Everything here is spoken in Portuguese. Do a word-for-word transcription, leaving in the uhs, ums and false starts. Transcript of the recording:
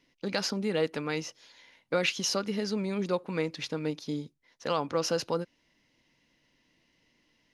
ligação direta, mas eu acho que só de resumir uns documentos também que, sei lá, um processo pode